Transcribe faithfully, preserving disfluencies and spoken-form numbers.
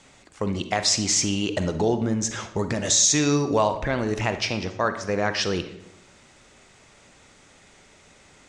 from the F C C and the Goldmans were going to sue. Well, apparently they've had a change of heart because they've actually